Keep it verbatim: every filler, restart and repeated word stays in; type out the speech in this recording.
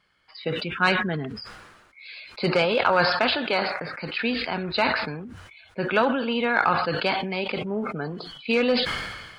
fifty-five minutes. Today, our special guest is Catrice M. Jackson, the global leader of the Get Naked movement, fearless